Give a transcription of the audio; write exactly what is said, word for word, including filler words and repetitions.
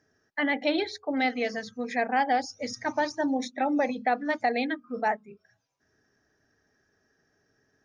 En aquelles comèdies esbojarrades és capaç de mostrar un veritable talent acrobàtic.